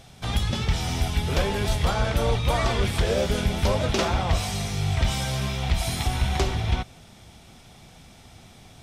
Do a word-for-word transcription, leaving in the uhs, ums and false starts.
Latest final bar was seven for the crowd.